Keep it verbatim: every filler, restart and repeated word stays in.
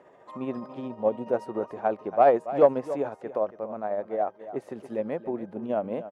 कश्मीर की मौजूदा सूरत हाल के बायस यौम सियाह के तौर पर मनाया गया। इस सिलसिले में पूरी दुनिया में